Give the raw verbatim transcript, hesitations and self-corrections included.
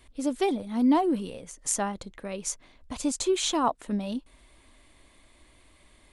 "He's a villain, I know he is," asserted Grace, "but he's too sharp for me."